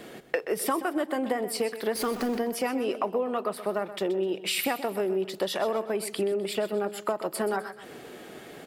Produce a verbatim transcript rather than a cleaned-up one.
Są pewne tendencje, które są tendencjami ogólnogospodarczymi, światowymi czy też europejskimi. Myślę tu na przykład o cenach